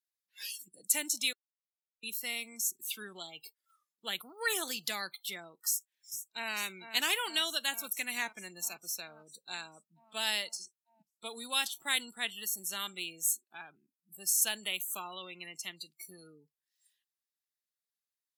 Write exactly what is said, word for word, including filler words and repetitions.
tend to do things through like like really dark jokes. Um, and I don't know that that's what's going to happen in this episode. Uh, but but we watched Pride and Prejudice and Zombies um, the Sunday following an attempted coup.